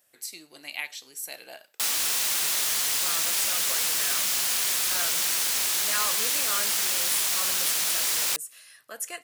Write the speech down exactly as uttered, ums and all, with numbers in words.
to when they actually set it up. Wow, that's so important to know. Um, now, moving on to these common misconceptions, let's get